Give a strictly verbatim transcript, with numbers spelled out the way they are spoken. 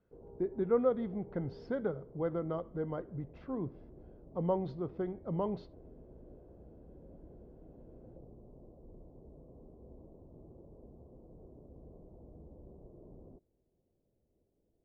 They, they do not even consider whether or not there might be truth amongst the thing, amongst